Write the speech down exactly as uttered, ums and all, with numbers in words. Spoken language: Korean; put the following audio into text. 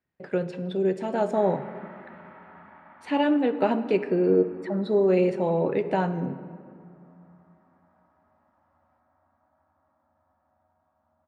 그런 장소를 찾아서 사람들과 함께 그 장소에서 일단